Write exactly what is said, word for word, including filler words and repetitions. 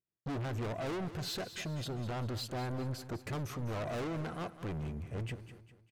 You have your own perceptions and understandings that come from your own upbringing, education.